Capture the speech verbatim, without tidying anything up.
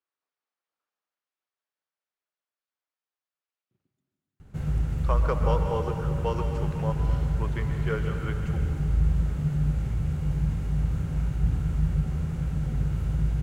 Kanka bal, balık, balık çok mantıklı. Protein ihtiyacını direkt çok